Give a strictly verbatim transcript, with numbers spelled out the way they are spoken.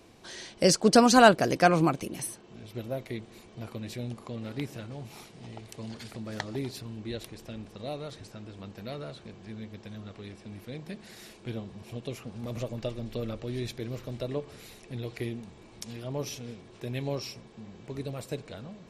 Escuchamos al alcalde, Carlos Martínez. Es verdad que la conexión con Ariza, ¿no? y, con, y con Valladolid son vías que están cerradas, que están desmanteladas, que tienen que tener una proyección diferente, pero nosotros vamos a contar con todo el apoyo y esperemos contarlo en lo que, digamos, tenemos un poquito más cerca, ¿no?